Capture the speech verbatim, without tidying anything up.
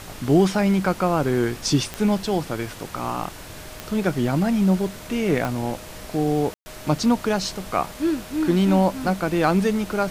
防災に関わる地質の調査ですとか、とにかく山に登ってあのこう町の暮らしとか、うんうんうんうん、国の中で安全に暮らす